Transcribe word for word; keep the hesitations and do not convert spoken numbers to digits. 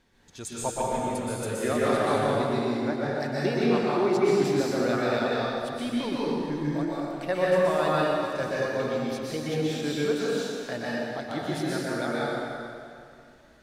Just pop on the internet. And then I always discover out people who cannot find that they've got these pension services, and I give this number out.